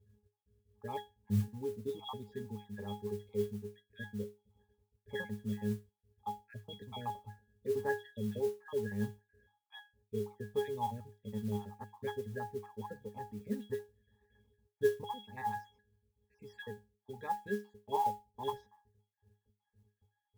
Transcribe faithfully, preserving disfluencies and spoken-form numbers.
Right? And we didn't obviously want to set out the education of education, but parents and him, I think about it was actually a whole program that we're putting on, and uh, I forget exactly what it was, but at the end of it, this mom asked, she said, well, got this all awesome.